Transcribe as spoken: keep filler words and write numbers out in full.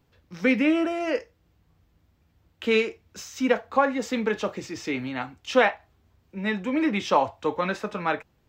vedere che si raccoglie sempre ciò che si semina. Cioè, nel duemiladiciotto, quando è stato il marketing